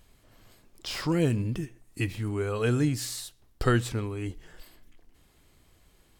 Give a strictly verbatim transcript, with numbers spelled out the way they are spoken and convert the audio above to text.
trend, if you will, at least personally,